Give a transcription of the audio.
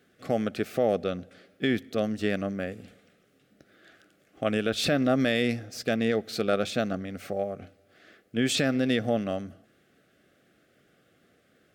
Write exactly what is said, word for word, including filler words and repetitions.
kommer till Fadern utom genom mig. Har ni lärt känna mig ska ni också lära känna min far. Nu känner ni honom